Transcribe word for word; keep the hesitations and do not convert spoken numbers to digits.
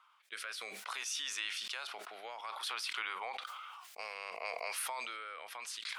de façon précise et efficace pour pouvoir raccourcir le cycle de vente en, en, en, fin, de, en fin de cycle.